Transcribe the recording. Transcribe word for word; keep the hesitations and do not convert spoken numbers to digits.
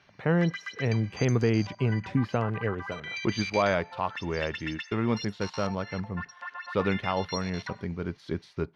parents and came of age in Tucson, Arizona. Which is why I talk the way I do. Everyone thinks I sound like I'm from Southern California or something, but it's it's the